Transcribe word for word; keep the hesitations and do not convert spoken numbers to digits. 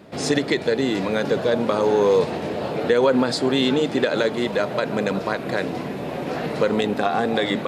Sedikit tadi mengatakan bahawa Dewan Mahsuri ini tidak lagi dapat menempatkan permintaan daripada